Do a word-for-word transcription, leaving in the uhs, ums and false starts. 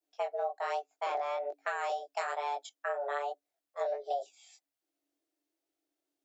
cefnogaeth, felen, cae, garej, angau, ymhlith.